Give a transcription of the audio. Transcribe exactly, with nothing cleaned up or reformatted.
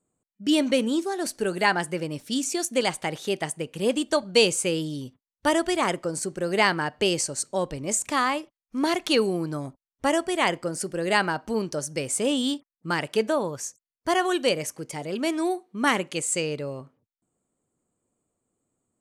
Bienvenido a los programas de beneficios de las tarjetas de crédito B C I. Para operar con su programa Pesos Open Sky, marque uno. Para operar con su programa Puntos B C I, marque dos. Para volver a escuchar el menú, marque cero.